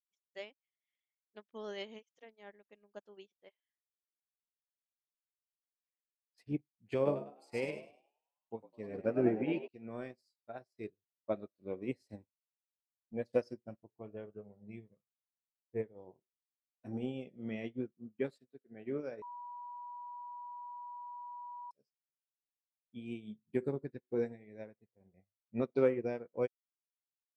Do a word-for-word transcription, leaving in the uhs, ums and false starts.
¿viste? No podés extrañar lo que nunca tuviste. Sí, yo sé, porque de verdad lo viví, que no es fácil cuando te lo dicen. No es fácil tampoco leerlo en un libro, pero a mí me ayu yo siento que me ayuda y yo creo que te pueden ayudar a ti también. No te va a ayudar hoy